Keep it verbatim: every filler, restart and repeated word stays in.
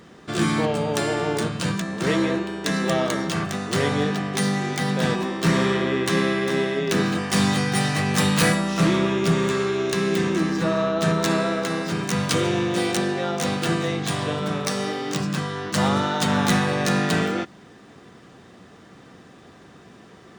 Ringing His love, ringing His peace and grace. Jesus, King of the nations, my